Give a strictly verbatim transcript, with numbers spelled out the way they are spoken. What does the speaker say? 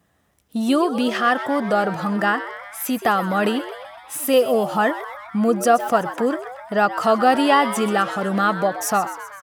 यो बिहारको दरभङ्गा, सीतामढी, सेओहर, मुजफ्फरपुर र खगरिया जिल्लाहरूमा बग्छ।